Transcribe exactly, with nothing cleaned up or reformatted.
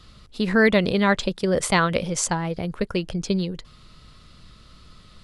He heard an inarticulate sound at his side and quickly continued.